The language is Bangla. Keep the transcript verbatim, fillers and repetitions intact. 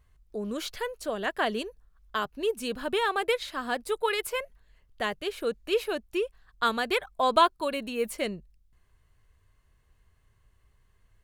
অনুষ্ঠান চলাকালীন আপনি যেভাবে আমাদের সাহায্য করেছেন তাতে সত্যি সত্যি আমাদের অবাক করে দিয়েছেন!